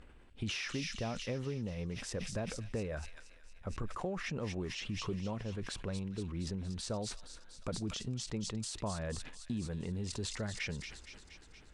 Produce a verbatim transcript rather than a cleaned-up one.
He shrieked out every name except that of Dea, a precaution of which he could not have explained the reason himself, but which instinct inspired even in his distraction.